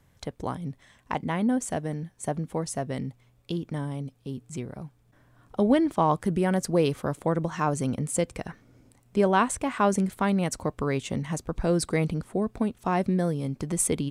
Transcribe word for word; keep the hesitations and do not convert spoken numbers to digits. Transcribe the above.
tip line at nine oh seven, seven four seven, eight nine eight zero. A windfall could be on its way for affordable housing in Sitka. The Alaska Housing Finance Corporation has proposed granting four point five million dollars to the city